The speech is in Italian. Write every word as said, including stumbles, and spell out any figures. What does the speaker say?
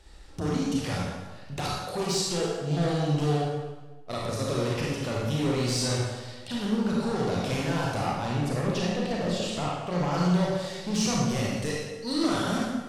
politica da questo mondo rappresentato dalle critical theories. C'è una lunga coda che è nata all'inizio dell'Ottocento e che adesso sta trovando il suo ambiente, ma